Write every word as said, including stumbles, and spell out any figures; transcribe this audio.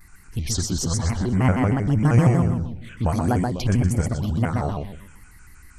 This is exactly my own. My light is me now.